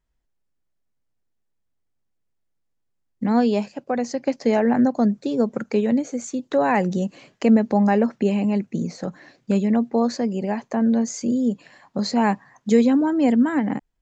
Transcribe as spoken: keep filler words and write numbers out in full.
No, y es que por eso es que estoy hablando contigo, porque yo necesito a alguien que me ponga los pies en el piso. Ya yo no puedo seguir gastando así. O sea, yo llamo a mi hermana.